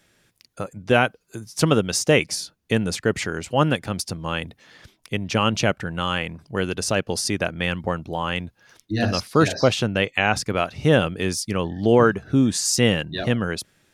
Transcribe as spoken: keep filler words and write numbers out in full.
uh, that some of the mistakes in the scriptures. One that comes to mind in John chapter nine, where the disciples see that man born blind. Yes, and the first yes. question they ask about him is, you know, Lord, who sinned, yep. him or his